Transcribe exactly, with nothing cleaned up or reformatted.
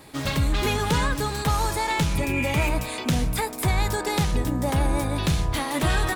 미워도 모자랄 텐데 널 탓해도 되는데